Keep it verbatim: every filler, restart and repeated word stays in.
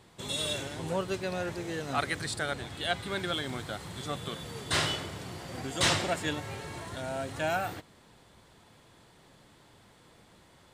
মোর দিকে মেরে দিকে জানা আর ত্রিশ টাকা দিল কি আর কিমান দিবা লাগে মইতা দুইশ সত্তর দুইশ সত্তর আছিল এটা